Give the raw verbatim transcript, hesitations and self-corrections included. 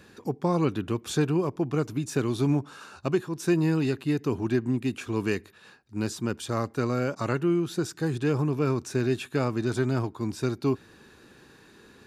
O pár let dopředu a pobrat více rozumu, abych ocenil, jaký je to hudebník i člověk. Dnes jsme přátelé a raduju se z každého nového CDčka a vydařeného koncertu.